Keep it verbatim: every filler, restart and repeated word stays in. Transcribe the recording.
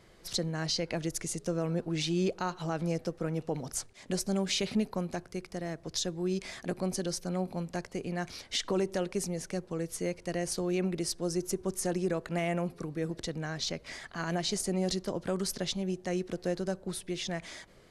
z přednášek a vždycky si to velmi užijí a hlavně je to pro ně pomoc. Dostanou všechny kontakty, které potřebují a dokonce dostanou kontakty i na školitelky z městské policie, které jsou jim k dispozici po celý rok, nejenom v průběhu přednášek. A naši seniori to opravdu strašně vítají, proto je to tak úspěšné.